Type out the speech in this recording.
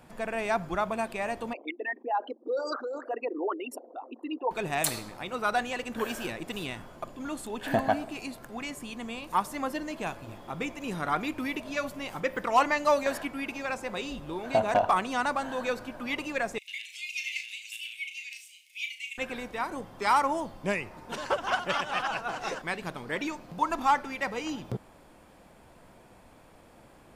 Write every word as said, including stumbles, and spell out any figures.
कर रहे या बुरा भला कह रहे तो मैं इंटरनेट पे आके करके रो नहीं सकता। इतनी तो अकल है मेरे में। आई नो ज्यादा नहीं है लेकिन थोड़ी सी है, इतनी है। अब तुम लोग सोच रहे होंगे कि इस पूरे सीन में आसिम अजहर ने क्या किया। अबे इतनी हरामी ट्वीट किया उसने। अबे पेट्रोल महंगा हो गया उसकी ट्वीट की वजह से। भाई लोगों के घर पानी आना बंद हो गया उसकी ट्वीट की वजह से। के लिए तैयार हो? तैयार हो? नहीं। मैं दिखाता हूँ। रेडी हो? बुंड भार ट्वीट है भाई।